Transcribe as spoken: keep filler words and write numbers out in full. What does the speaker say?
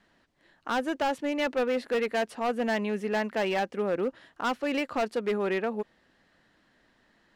आज तास्मेनिया प्रवेश गरेका छ जना न्युजिल्यान्डका यात्रुहरू आफैले खर्च बेहोरेर हो